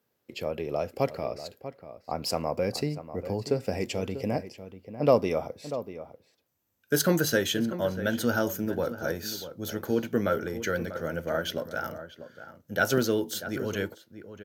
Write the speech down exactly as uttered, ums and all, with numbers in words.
H R D Live podcast. I'm Sam Alberti, reporter for H R D Connect, and I'll be your host. This conversation on mental health in the workplace was recorded remotely during the coronavirus lockdown, and as a result, the audio